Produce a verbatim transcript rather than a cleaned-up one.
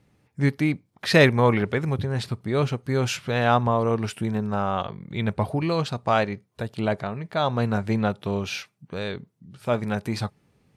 Διότι ξέρουμε όλοι, ρε παιδί μου, ότι είναι ένας ηθοποιός ο οποίος ε, άμα ο ρόλος του είναι να είναι παχουλός θα πάρει τα κιλά κανονικά, άμα είναι αδύνατος ε, θα δυνατήσει